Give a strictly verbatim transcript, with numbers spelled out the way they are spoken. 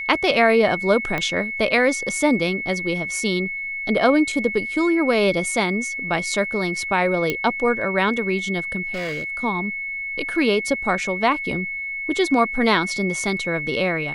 At the area of low pressure, the air is ascending, as we have seen, and owing to the peculiar way it ascends, by circling spirally upward around a region of comparative calm, it creates a partial vacuum, which is more pronounced in the center of the area.